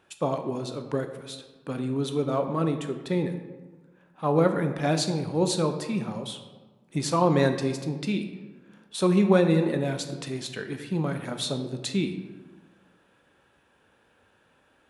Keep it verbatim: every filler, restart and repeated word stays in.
spot was of breakfast, but he was without money to obtain it. However, in passing a wholesale tea house, he saw a man tasting tea. So he went in and asked the taster if he might have some of the tea.